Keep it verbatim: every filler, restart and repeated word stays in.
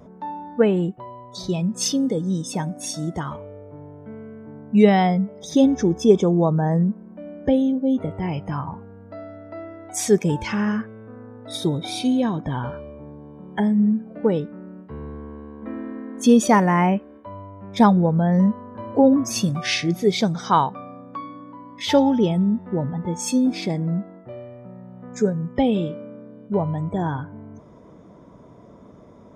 为田青的意向祈祷。愿天主借着我们卑微的代祷，赐给他所需要的恩惠。接下来，让我们恭请十字圣号，收敛我们的心神，准备我们的